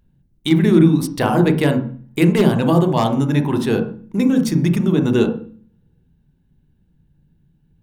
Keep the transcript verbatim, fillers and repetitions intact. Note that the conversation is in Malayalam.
ഇവിടെ ഒരു സ്റ്റാൾ വെക്കാൻ എന്റെ അനുവാദം വാങ്ങുന്നതിനെക്കുറിച്ച് നിങ്ങൾ ചിന്തിക്കുന്നുവെന്നത്